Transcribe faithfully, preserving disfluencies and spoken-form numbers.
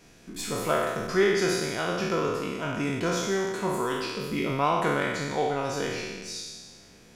to reflect the pre-existing eligibility and the industrial coverage of the amalgamating organisations.